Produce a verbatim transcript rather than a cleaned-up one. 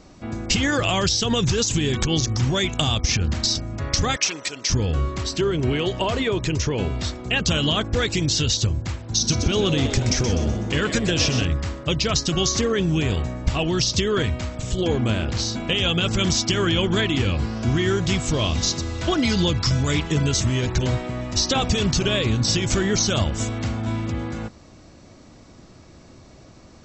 Here are some of this vehicle's great options: traction control, steering wheel audio controls, anti-lock braking system, stability control, air conditioning, adjustable steering wheel, power steering, floor mats, A M F M stereo radio, rear defrost. Wouldn't you look great in this vehicle? Stop in today and see for yourself.